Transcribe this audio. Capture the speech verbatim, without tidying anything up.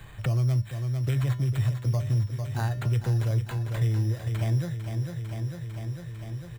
Donovan, Donovan, they just need to hit the button uh, to get those out to Ender, Ender, Ender, Ender, Ender, Ender.